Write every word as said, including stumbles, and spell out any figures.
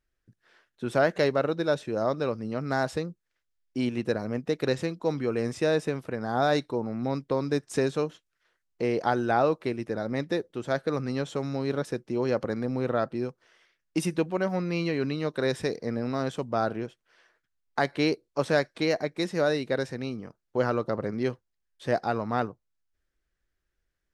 Tú sabes que hay barrios de la ciudad donde los niños nacen y literalmente crecen con violencia desenfrenada y con un montón de excesos eh, al lado que literalmente, tú sabes que los niños son muy receptivos y aprenden muy rápido. Y si tú pones un niño y un niño crece en uno de esos barrios, ¿a qué, o sea, qué, a qué se va a dedicar ese niño? Pues a lo que aprendió, o sea, a lo malo.